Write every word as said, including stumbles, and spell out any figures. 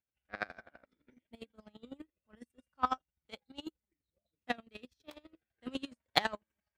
um, Maybelline. What is this called? Fit Me foundation. Then we used E L F